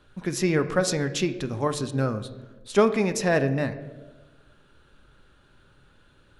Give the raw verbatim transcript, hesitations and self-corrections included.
I could see her pressing her cheek to the horse's nose, stroking its head and neck.